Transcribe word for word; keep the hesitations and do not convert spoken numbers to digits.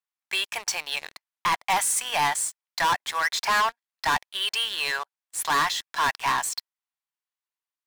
Be continued at scs.georgetown.edu slash podcast.